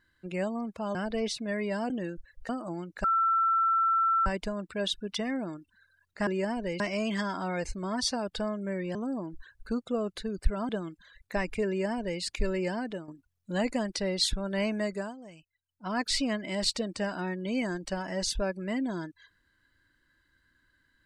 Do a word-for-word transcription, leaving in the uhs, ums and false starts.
Gelon palades meriadnu kaon kaiton presbyteron kaliades ein ha arithmasauton merialon kuklo tu thradon kai kiliades kiliadon legantes phone megale axion estenta arnean ta esphagmenon